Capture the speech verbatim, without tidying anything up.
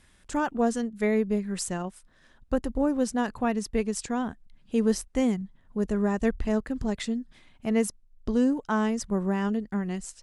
Trot wasn't very big herself, but the boy was not quite as big as Trot. He was thin, with a rather pale complexion, and his blue eyes were round and earnest.